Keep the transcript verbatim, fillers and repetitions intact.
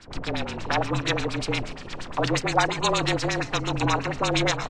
सारा कुछ देख के पीछे और जैसे गाड़ी को जैसे सब लोग घुमाते तो ये